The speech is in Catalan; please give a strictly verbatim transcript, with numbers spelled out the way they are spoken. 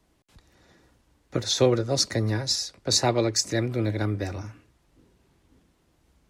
Per sobre dels canyars passava l'extrem d'una gran vela.